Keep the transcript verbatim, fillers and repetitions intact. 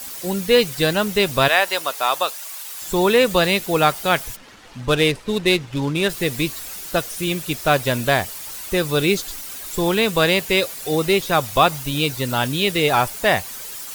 उं'दे जनम दे ब'रै दे मताबक सोह्‌लें ब'रें कोला घट्ट बरेसू दे जूनियर्स दे बिच्च तकसीम कीता जंदा ऐ ते वरिश्ठ सोह्‌लें ब'रें ते ओह्दे शा बद्ध दियें जनानियें दे आस्तै